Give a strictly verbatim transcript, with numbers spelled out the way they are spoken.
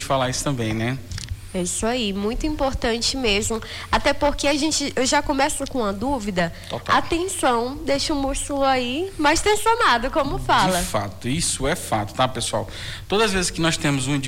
falar isso também, né? É isso aí, muito importante mesmo. Até porque a gente, eu já começo com uma dúvida. Total. Atenção, deixa o músculo aí mais tensionado, como fala. De fato, isso é fato, tá, pessoal? Todas as vezes que nós temos um